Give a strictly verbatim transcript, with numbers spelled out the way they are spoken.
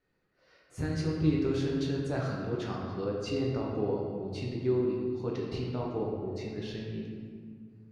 三兄弟都声称在很多场合见到过母亲的幽灵，或者听到过母亲的声音。